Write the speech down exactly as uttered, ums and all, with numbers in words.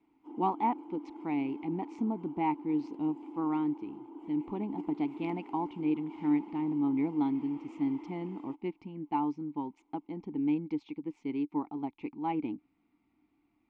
while at Footscray, I met some of the backers of Ferranti, then putting up a gigantic alternating current dynamo near London to send ten or fifteen thousand volts up into the main district of the city for electric lighting.